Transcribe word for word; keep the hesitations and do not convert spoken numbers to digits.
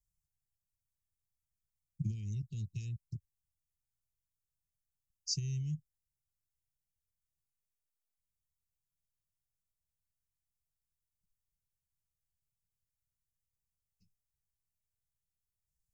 Bueno, entonces, sí, dime.